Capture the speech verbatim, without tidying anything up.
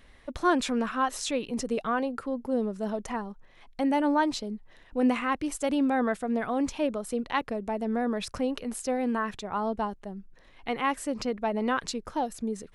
A plunge from the hot street into the awning cool gloom of the hotel, and then a luncheon, when the happy steady murmur from their own table seemed echoed by the murmur's clink and stir and laughter all about them, and accented by the not-too-close music